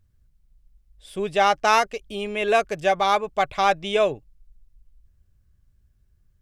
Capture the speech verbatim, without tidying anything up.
सुजाताक ईमेलक जबाब पठा दिऔ।